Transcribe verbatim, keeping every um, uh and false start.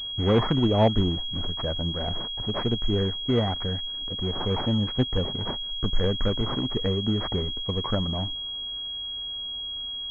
Where should we all be, Missus Jevons asked, if it should appear hereafter that the assertion is fictitious, prepared purposely to aid the escape of a criminal?